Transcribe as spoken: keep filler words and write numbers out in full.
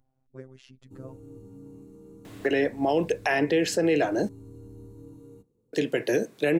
Where was she to go? Mount ആൻഡേഴ്സണിലാണ് പ്പെട്ട് രണ്ട്